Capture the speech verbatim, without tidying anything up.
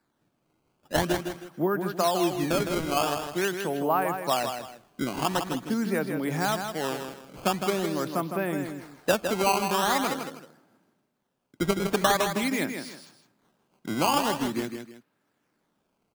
And we're just always measuring our spiritual life by, you know, how much enthusiasm we have for something or something. That's the wrong barometer. Because it's about obedience. Non-obedience